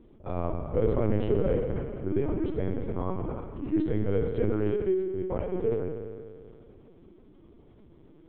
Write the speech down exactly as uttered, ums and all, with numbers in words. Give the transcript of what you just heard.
Uh, I just want to make sure that I really understand the phenomena. You're saying that it's generated basically by the different